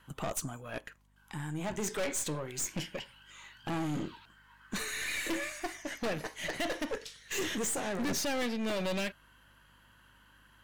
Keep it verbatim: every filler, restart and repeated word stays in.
the parts of my work, and they have these great stories. um, the siren. The siren, no, no, no.